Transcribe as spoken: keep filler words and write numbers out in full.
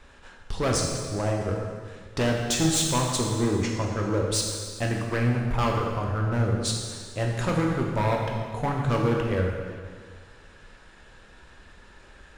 Pleasant languor, dabbed two spots of rouge on her lips and a grain of powder on her nose, and covered her bobbed, corn-colored hair.